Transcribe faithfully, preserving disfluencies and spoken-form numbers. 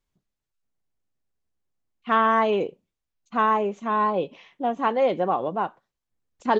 ใช่ใช่ใช่แล้วฉันเนี่ยอยากจะบอกว่าแบบฉัน